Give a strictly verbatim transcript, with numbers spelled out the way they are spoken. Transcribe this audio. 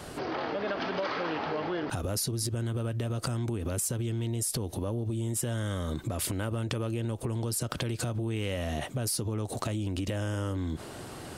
Abasuubuzi bano babadde abakambwe basabye minisita okubawa obuyinza bafune abantu abagenda okulongoosa akatale kabwe basobola okukayingira.